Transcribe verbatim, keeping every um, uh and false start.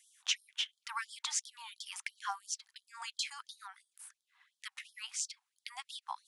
church, the religious community is composed of only two elements, the priest and the people.